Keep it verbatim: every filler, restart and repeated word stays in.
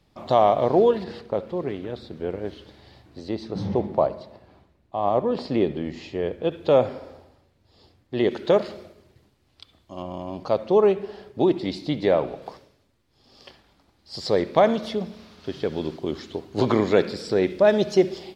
та роль, в которой я собираюсь здесь выступать. А роль следующая. Это лектор, который будет вести диалог со своей памятью. То есть я буду кое-что выгружать из своей памяти